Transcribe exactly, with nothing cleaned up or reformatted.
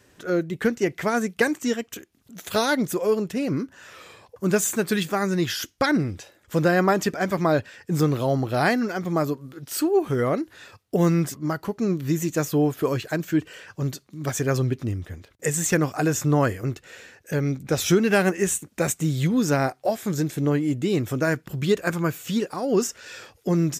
Äh, die könnt ihr quasi ganz direkt fragen zu euren Themen. Und das ist natürlich wahnsinnig spannend. Von daher mein Tipp, einfach mal in so einen Raum rein und einfach mal so zuhören und mal gucken, wie sich das so für euch anfühlt und was ihr da so mitnehmen könnt. Es ist ja noch alles neu und ähm, das Schöne daran ist, dass die User offen sind für neue Ideen. Von daher probiert einfach mal viel aus und